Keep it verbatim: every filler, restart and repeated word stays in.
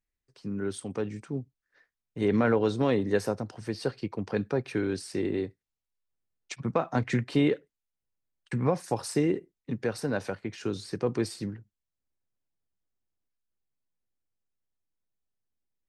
qui ne le sont pas du tout. Et malheureusement, il y a certains professeurs qui comprennent pas que c'est tu peux pas inculquer tu peux pas forcer une personne à faire quelque chose, c'est pas possible.